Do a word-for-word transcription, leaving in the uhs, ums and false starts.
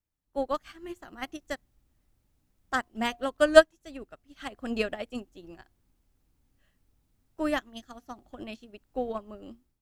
กูก็แค่ไม่สามารถที่จะตัดแม็กแล้วก็เลือกที่จะอยู่กับพี่ไทยคนเดียวได้จริงๆอ่ะกูอยากมีเขาสองคนในชีวิตกูอะมึง